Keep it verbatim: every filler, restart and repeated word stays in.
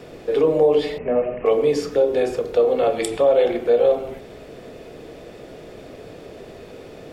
Drumuri ne-au promis că de săptămâna viitoare eliberăm